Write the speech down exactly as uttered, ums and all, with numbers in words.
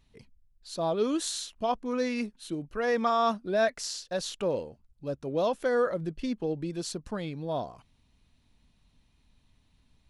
Salus populi suprema lex esto. Let the welfare of the people be the supreme law.